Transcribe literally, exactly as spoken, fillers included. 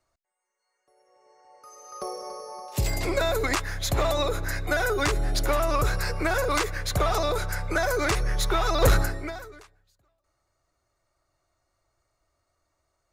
Нахуй школу, нахуй школу, нахуй школу, нахуй школу, нахуй.